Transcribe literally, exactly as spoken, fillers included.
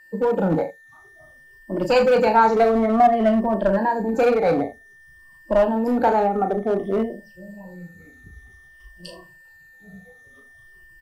போட்டுருங்க. அப்படி சேர்த்து வச்ச காசுல கொஞ்சம் நிம்மதியிலையும் போட்டுருந்தேன். அதுக்கும் செய்கிறேன் இல்லை. அப்புறம் முன் கதை மட்டும் போட்டு